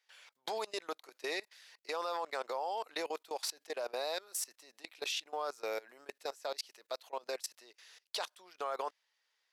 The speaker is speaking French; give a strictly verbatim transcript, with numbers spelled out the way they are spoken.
Bourigny de l'autre côté, et en avant Guingamp, les retours c'était la même, c'était dès que la chinoise lui mettait un service qui n'était pas trop loin d'elle, c'était cartouche dans la grande